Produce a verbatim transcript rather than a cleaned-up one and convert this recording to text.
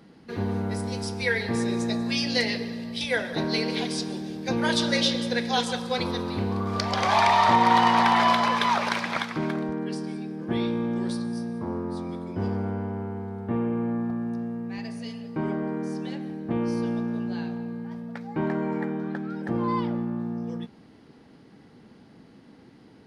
It's the experiences that we live here at Lely High School. Congratulations to the class of twenty fifteen. Christine Marie Dorstens, summa cum laude. Madison Brooke Smith, summa cum laude.